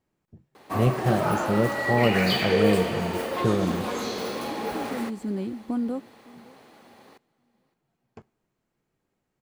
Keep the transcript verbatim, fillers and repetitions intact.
Mecca is worth falling away in the pyramids. Pyramids जुनै बन्दक